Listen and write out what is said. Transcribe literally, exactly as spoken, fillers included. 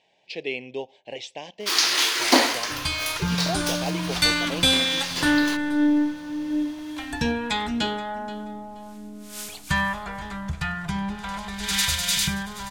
cedendo restate a casa e di fronte a tali comportamenti